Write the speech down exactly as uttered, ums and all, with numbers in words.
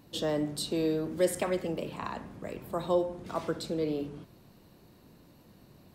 to risk everything they had, right, for hope, opportunity.